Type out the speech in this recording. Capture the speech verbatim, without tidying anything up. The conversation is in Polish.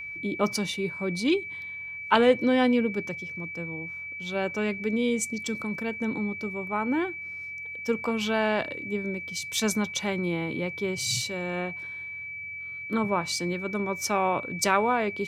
i o coś jej chodzi, ale no ja nie lubię takich motywów, że to jakby nie jest niczym konkretnym umotywowane, tylko że nie wiem, jakieś przeznaczenie, jakieś no właśnie, nie wiadomo co działa, jakieś